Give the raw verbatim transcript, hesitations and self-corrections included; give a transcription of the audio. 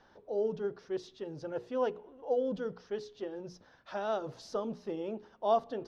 older Christians. And I feel like older Christians have something, oftentimes